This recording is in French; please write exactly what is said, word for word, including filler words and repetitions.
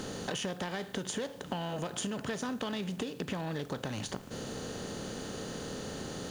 Je t'arrête tout de suite. On va, tu nous présentes ton invité et puis on l'écoute à l'instant.